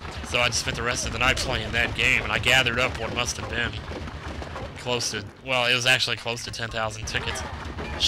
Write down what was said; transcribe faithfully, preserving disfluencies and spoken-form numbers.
So I just spent the rest of the night playing that game, and I gathered up what must have been close to, well, it was actually close to ten thousand tickets.